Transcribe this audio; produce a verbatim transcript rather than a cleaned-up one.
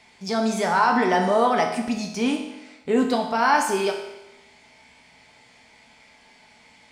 Dire misérable, la mort, la cupidité, et le temps passe et...